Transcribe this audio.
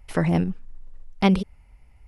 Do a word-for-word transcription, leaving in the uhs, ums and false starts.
for him. And he